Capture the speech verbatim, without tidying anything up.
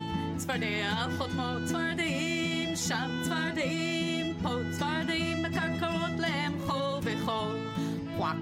צפרדע, חותמות צפרדעים, שם צפרדעים, פה צפרדעים, בקרקעות למחול וחול.